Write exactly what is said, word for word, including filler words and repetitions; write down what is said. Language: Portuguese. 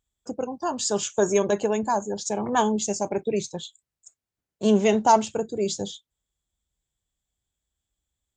e perguntámos se eles faziam daquilo em casa. Eles disseram, não, isto é só para turistas. Inventámos para turistas.